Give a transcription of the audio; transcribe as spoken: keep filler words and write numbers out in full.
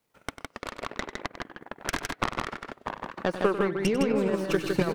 As for reviewing Mister Snow